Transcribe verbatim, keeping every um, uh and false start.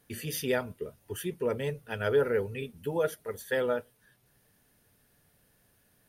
Edifici ample, possiblement en haver reunit dues parcel·les.